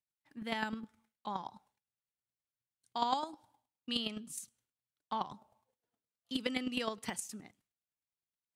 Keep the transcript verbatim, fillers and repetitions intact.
them all. All means all, even in the Old Testament.